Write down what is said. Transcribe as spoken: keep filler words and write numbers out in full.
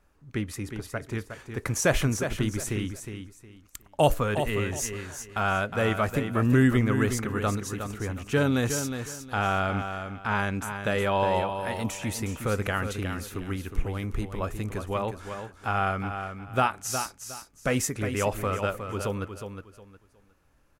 B B C's perspective. The concessions that the B B C offered is uh, they've, I think, removing the risk of redundancy for three hundred journalists, um, and they are introducing further guarantees for redeploying people, I think, as well. Um, that's basically the offer that was on the